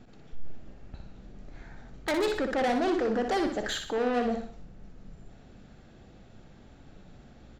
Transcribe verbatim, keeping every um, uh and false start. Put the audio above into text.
А Мишка Карамелька готовится к школе.